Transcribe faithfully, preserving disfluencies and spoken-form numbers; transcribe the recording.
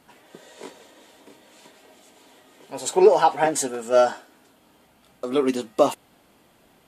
I was just a little apprehensive of, uh, of literally just buff.